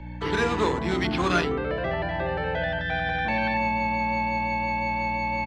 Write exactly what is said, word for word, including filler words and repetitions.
触れるぞ劉備兄弟。